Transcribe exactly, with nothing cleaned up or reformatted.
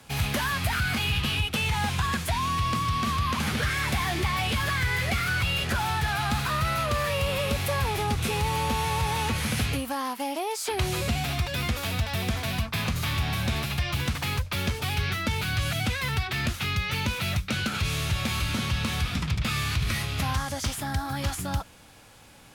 正しさを装